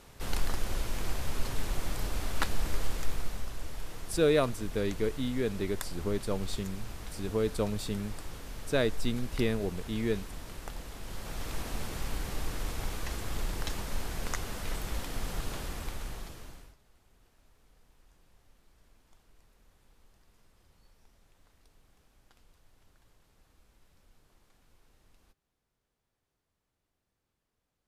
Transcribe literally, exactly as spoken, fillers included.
这样子的一个医院的一个指挥中心，指挥中心在今天我们医院